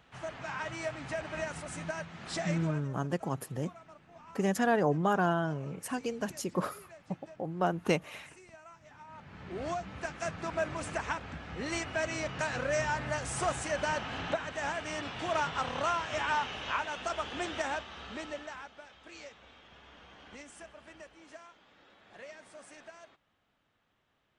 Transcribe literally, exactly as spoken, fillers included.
음, 안 될 것 같은데. 그냥 차라리 엄마랑 사귄다 치고 엄마한테 والتقدم المستحق لفريق ريال سوسيداد بعد هذه الكرة الرائعة على طبق من ذهب من اللاعب برييت. اثنين صفر في النتيجة ريال سوسيداد.